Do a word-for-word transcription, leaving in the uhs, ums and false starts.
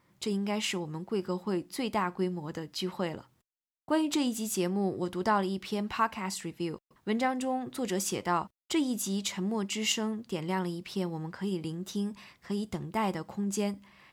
这应该是我们贵格会最大规模的聚会了。关于这一集节目，我读到了一篇 podcast review， 文章中作者写道，这一集沉默之声点亮了一片我们可以聆听、可以等待的空间。